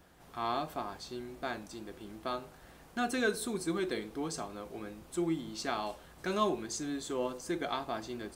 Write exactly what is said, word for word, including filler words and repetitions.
，r 法新半径的平方。那这个数值会等于多少呢？我们注意一下哦。刚刚我们是不是说这个阿法新的